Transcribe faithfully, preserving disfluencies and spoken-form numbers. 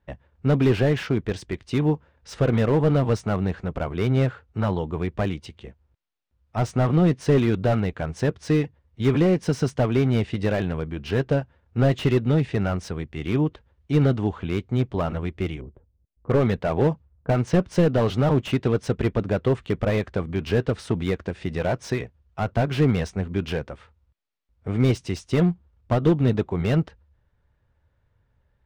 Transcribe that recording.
на ближайшую перспективу сформировано в основных направлениях налоговой политики. Основной целью данной концепции является составление федерального бюджета на очередной финансовый период и на двухлетний плановый период. Кроме того, концепция должна учитываться при подготовке проектов бюджетов субъектов федерации, а также местных бюджетов. Вместе с тем, подобный документ